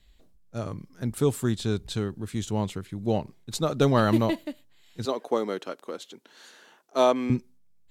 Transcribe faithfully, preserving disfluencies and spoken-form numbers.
Um, and feel free to, to refuse to answer if you want. It's not. Don't worry, I'm not. It's not a Cuomo type question. Um,